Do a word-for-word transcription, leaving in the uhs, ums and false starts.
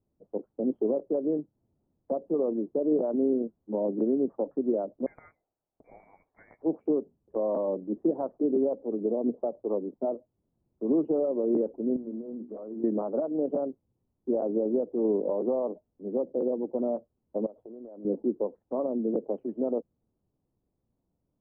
پاکستانی صحبت کردیم. ثبت راجستری همین مهاجرین فاقد اسناد خوب شد تا دو سه هفته دیگه پروگرام ثبت راجستر شروع شده و یک و نیم میلیون جایزه مدرک میشن که از وضعیت و آزار نجات پیدا بکنه و مسئولین امنیتی پاکستان هم دیگه تشویش نداشت